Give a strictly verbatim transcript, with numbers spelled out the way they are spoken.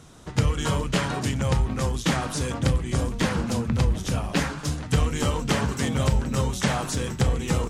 Dodio don't be no nose job, said Dodio don't no nose job. Dodio don't be no nose job, said Dodio.